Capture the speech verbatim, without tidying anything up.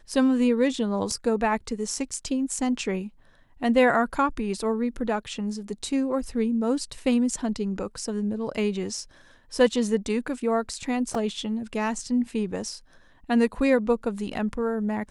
Some of the originals go back to the sixteenth century, and there are copies or reproductions of the two or three most famous hunting books of the Middle Ages, such as the Duke of York's translation of Gaston Phoebus and the Queer Book of the Emperor Max